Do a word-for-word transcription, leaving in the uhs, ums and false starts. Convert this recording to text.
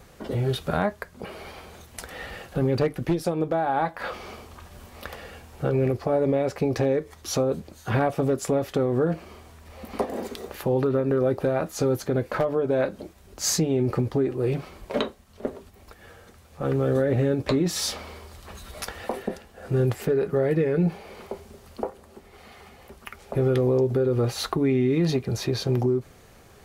Here's back. I'm going to take the piece on the back. I'm going to apply the masking tape so that half of it's left over. Fold it under like that so it's going to cover that seam completely. Find my right hand piece and then fit it right in. Give it a little bit of a squeeze. You can see some glue.